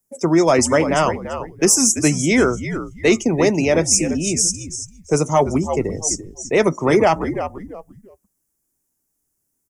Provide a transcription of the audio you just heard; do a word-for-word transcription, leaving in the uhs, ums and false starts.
to realize right now, this is the year they can win the N F C East because of how weak it is. They have a great opportunity.